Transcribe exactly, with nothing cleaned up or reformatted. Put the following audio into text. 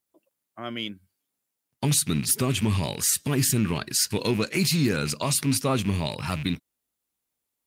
I mean... Osman's Taj Mahal Spice and Rice. For over eighty years, Osman's Taj Mahal have been